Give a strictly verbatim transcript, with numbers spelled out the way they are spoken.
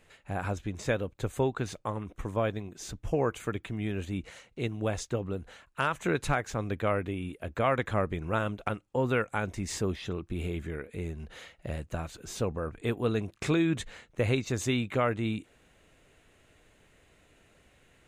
uh, has been set up to focus on providing support for the community in West Dublin after attacks on the Gardaí, a Garda car being rammed and other antisocial behaviour in uh, that suburb. It will include the H S E Gardaí